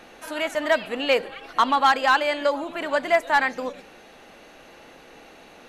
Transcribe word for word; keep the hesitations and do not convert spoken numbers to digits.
సూర్యచంద్ర వినలేదు. అమ్మవారి ఆలయంలో ఊపిరి వదిలేస్తానంటూ